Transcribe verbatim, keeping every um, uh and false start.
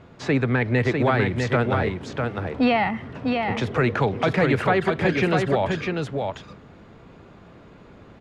see the magnetic see waves, the magnetic don't waves, they? don't they? Yeah, yeah. Which is pretty cool. Okay, your favourite pigeon is what? Pigeon is what?